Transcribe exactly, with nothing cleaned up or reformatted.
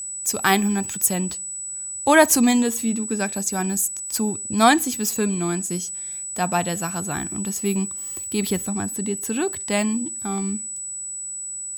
zu hundert Prozent oder zumindest, wie du gesagt hast, Johannes, zu neunzig bis fünfundneunzig da bei der Sache sein. Und deswegen gebe ich jetzt nochmal zu dir zurück, denn ähm,